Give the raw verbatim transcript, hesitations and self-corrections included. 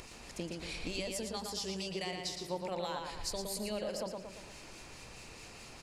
Sim. E esses nossos imigrantes que vão para lá são, senhor, são